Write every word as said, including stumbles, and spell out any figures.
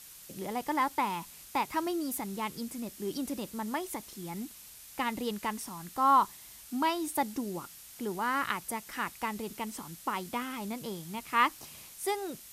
หรืออะไรก็แล้วแต่แต่ถ้าไม่มีสัญญาณอินเทอร์เน็ตหรืออินเทอร์เน็ตมันไม่เสถียรการเรียนการสอนก็ไม่สะดวกหรือว่าอาจจะขาดการเรียนการสอนไปได้นั่นเองนะคะซึ่ง